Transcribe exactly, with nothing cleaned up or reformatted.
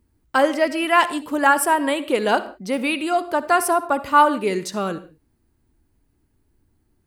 अल जजीरा ई खुलासा नहि कयलक जे वीडियो कतयसँ पठाओल गेल छल।